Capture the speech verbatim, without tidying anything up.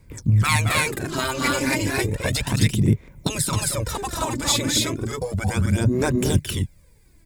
ꯕꯥꯡ ꯍꯥꯡꯒꯅꯤ ꯍꯥꯏ ꯍꯥꯏꯅ ꯍꯥꯏꯖꯈꯤꯗꯦ ꯑꯃꯁꯨꯡ ꯊꯕꯛ ꯇꯧꯔꯤꯕꯁꯤꯡ ꯑꯗꯨ ꯎꯕꯗ ꯉꯛꯂꯛꯈꯤ꯫